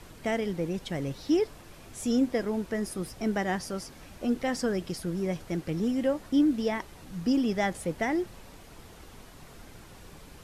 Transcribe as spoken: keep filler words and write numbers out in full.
el derecho a elegir si interrumpen sus embarazos en caso de que su vida esté en peligro, inviabilidad fetal